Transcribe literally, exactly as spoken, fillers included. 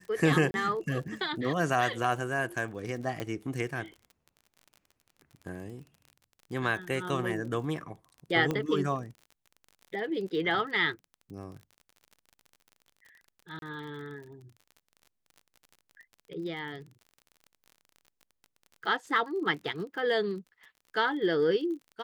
có chậm đâu. Đúng là giờ giờ thật ra là thời buổi hiện đại thì cũng thế thật. Đấy. Nhưng mà cái câu này là đố mẹo. Giờ tới phiên thôi. Tới phiên chị đố nè. Rồi. À, bây giờ có sống mà chẳng có lưng, có lưỡi, có